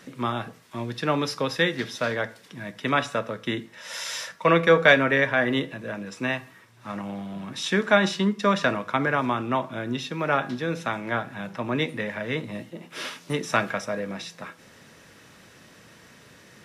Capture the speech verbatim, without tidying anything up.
まあ、うちの息子誠治夫妻が来ました時、この教会の礼拝にではですね、あの週刊新潮社のカメラマンの西村淳さんが共に礼拝に参加されました。